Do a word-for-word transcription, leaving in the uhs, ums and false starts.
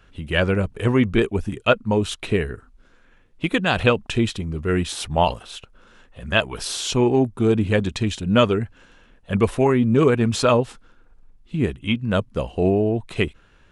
He gathered up every bit with the utmost care. He could not help tasting the very smallest, and that was so good he had to taste another, and before he knew it himself, he had eaten up the whole cake.